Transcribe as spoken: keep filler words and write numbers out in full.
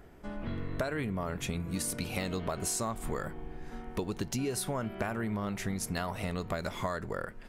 Battery monitoring used to be handled by the software, but with the D S one, battery monitoring is now handled by the hardware,